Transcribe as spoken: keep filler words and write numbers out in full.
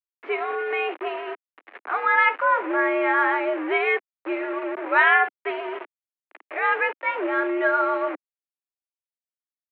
to me. And when I close my eyes, it's you I see. You're everything I know.